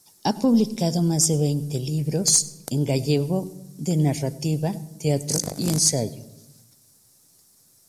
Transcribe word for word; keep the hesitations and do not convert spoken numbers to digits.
Ha publicado más de veinte libros en gallego de narrativa, teatro y ensayo.